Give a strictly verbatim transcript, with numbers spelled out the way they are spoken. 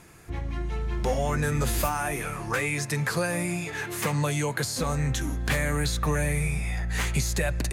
Born in the fire, raised in clay, from Mallorca sun to Paris gray, he stepped